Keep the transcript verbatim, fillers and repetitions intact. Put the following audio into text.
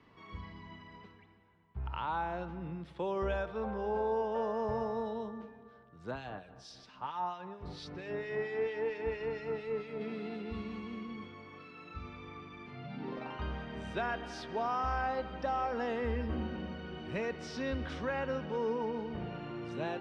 And forevermore, that's how you'll stay. That's why, darling, it's incredible that